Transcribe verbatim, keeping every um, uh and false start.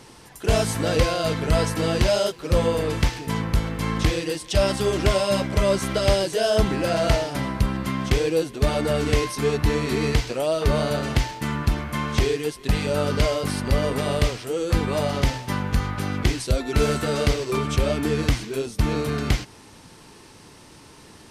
Красная, красная кровь, через час уже просто земля, через два на ней цветы и трава, через три она снова жива и согрета лучами звезды.